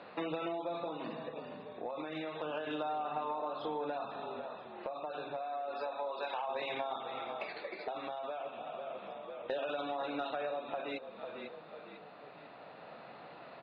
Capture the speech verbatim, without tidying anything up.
ذنوبكم ومن يطع الله ورسوله فقد فاز فوزا عظيما. أما بعد، اعلموا أن خير الحديث